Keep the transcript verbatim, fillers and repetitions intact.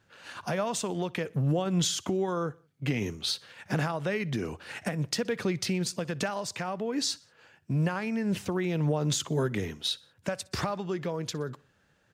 I also look at one score games and how they do. And typically teams like the Dallas Cowboys, nine and three in one score games. That's probably going to, reg-